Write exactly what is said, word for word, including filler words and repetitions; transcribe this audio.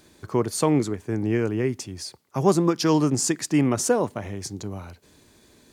recorded songs with in the early eighties. I wasn't much older than sixteen myself, I hasten to add.